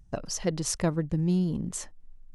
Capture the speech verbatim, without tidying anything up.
Those had discovered the means